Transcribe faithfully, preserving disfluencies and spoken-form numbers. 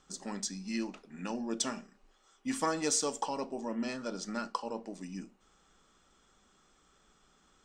is going to yield no return. You find yourself caught up over a man that is not caught up over you.